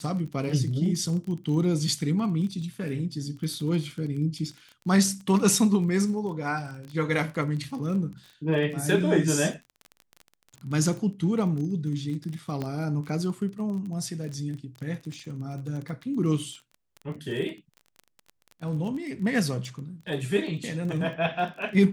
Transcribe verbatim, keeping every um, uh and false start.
sabe? Parece uhum. que são culturas extremamente diferentes e pessoas diferentes, mas todas são do mesmo lugar, geograficamente falando. É, mas... isso é doido, né? Mas a cultura muda, o jeito de falar. No caso, eu fui para uma cidadezinha aqui perto chamada Capim Grosso. Ok. É um nome meio exótico, né? É diferente. É, não, não.